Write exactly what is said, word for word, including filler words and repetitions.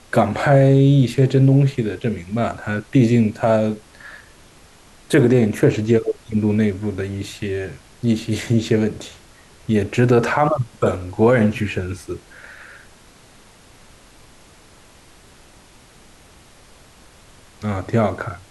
敢拍一些真东西的证明吧。他毕竟他这个电影确实揭露印度内部的一些一些一些问题，也值得他们本国人去深思。啊，挺好看。